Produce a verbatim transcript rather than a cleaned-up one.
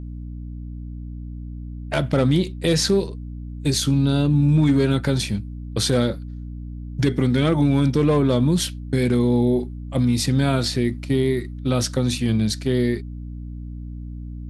Ah, para mí eso es una muy buena canción. O sea, de pronto en algún momento lo hablamos, pero a mí se me hace que las canciones que